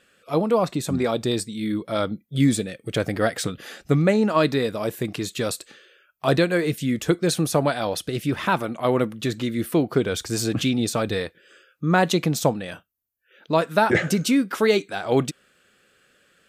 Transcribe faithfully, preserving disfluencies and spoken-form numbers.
I want to ask you some of the ideas that you um, use in it, which I think are excellent. The main idea that I think is just, I don't know if you took this from somewhere else, but if you haven't, I want to just give you full kudos because this is a genius idea. Magic insomnia. Like that, yeah. Did you create that? Or did...